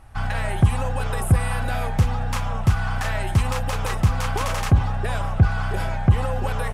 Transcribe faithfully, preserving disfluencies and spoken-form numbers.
Hey, you know what they saying though? Hey, you know what they, woo, yeah, yeah, you know what they